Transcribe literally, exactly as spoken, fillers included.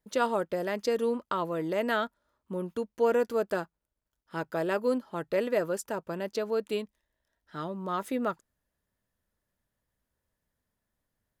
ज्या होटॅलाचें रूम आवडले ना म्हूण तूं परत वता, हाका लागून हॉटेल वेवस्थापनाचे वतीन हांव माफी माग